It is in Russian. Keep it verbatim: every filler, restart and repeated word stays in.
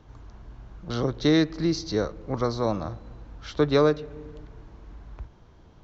желтеют листья у розана что делать